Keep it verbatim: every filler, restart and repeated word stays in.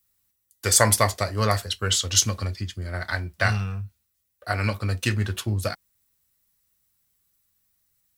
there's some stuff that your life experiences are just not going to teach me, and, and that, mm. and are not going to give me the tools that